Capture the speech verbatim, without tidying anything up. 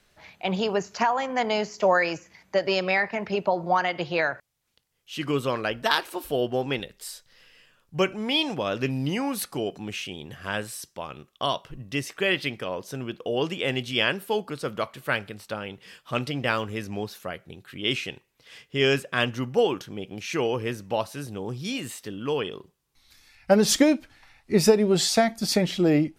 And he was telling the news stories that the American people wanted to hear. She goes on like that for four more minutes. But meanwhile, the News Corp machine has spun up, discrediting Carlson with all the energy and focus of Doctor Frankenstein hunting down his most frightening creation. Here's Andrew Bolt making sure his bosses know he's still loyal. And the scoop is that he was sacked essentially